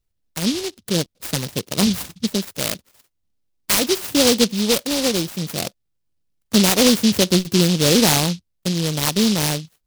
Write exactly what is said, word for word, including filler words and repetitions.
I'm going to get some of it, but I'm so scared. I just feel like if you were in a relationship, and that relationship is doing really well, and you were madly in love,